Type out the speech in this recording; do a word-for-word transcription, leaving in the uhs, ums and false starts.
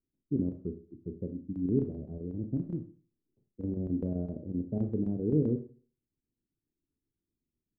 you know, for, for seventeen years, I, I ran a company. And, uh, and the fact of the matter is,